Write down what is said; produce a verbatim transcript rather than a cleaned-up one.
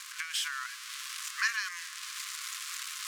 Producer, madam.